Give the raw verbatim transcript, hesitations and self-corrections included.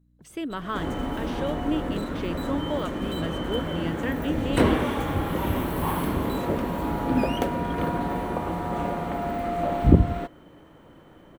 सबसे महान, अशोक ने इन क्षेत्रों को अपने मजबूत नियंत्रण में ले लिया।